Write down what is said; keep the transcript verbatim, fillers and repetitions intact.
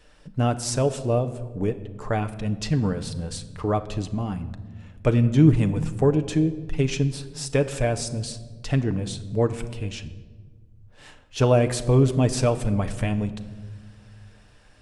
Not self-love, wit, craft, and timorousness corrupt his mind, but endue him with fortitude, patience, steadfastness, tenderness, mortification. Shall I expose myself and my family to